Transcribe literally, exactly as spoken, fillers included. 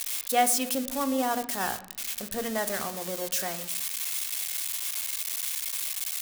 Yes, you can pour me out a cup and put another on the little tray.